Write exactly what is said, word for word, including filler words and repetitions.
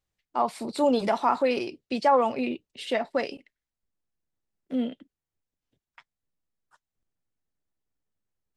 呃辅助你的话，会比较容易学会。嗯